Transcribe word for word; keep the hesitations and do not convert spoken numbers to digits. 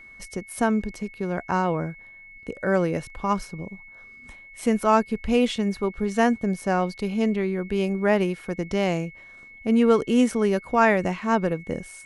at some particular hour, the earliest possible, since occupations will present themselves to hinder your being ready for the day, and you will easily acquire the habit of this.